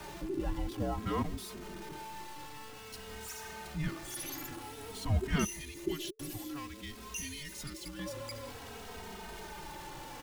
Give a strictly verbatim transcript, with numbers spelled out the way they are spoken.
One also knows. Yes. So if you have any questions on how to get any accessories,